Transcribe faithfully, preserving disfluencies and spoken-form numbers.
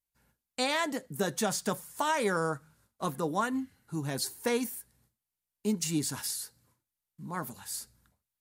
and the justifier of the one who has faith in Jesus. Marvelous.